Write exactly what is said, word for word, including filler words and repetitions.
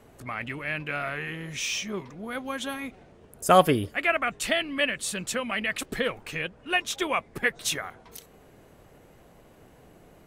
mind you, and, uh, shoot, where was I? Selfie. I got about ten minutes until my next pill, kid. Let's do a picture.